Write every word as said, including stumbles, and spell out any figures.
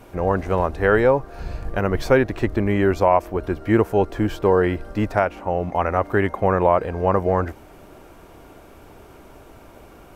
in Orangeville, Ontario, and I'm excited to kick the New Year's off with this beautiful two-story detached home on an upgraded corner lot in one of Orange